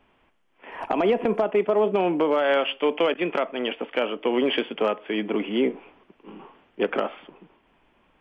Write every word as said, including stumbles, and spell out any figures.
А моя симпатія по-разному буває, що то один трапне нечто скаже, то в іншій ситуації другі якраз